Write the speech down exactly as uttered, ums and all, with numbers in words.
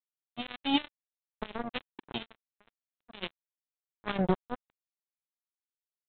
Cuando